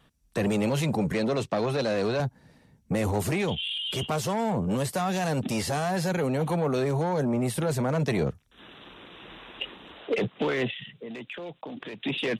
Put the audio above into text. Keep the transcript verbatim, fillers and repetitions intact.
terminemos incumpliendo los pagos de la deuda, me dejó frío. ¿Qué pasó? ¿No estaba garantizada esa reunión como lo dijo el ministro la semana anterior? Eh, pues el hecho concreto y cierto